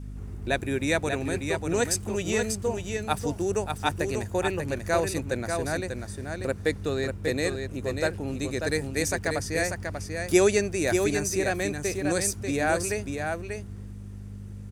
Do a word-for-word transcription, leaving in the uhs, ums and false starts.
La prioridad por la el momento por no, momento, excluyendo no excluyendo a futuro, a futuro hasta que mejoren los mercados internacionales, internacionales respecto de respecto tener de y contar con un dique tres de esas capacidades, de esas capacidades que hoy en día, que hoy financieramente, financieramente no es viable, no es viable